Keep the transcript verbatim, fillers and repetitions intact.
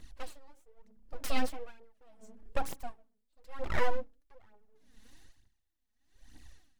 as she listened, the tears ran down her face, but still, she turned on and on.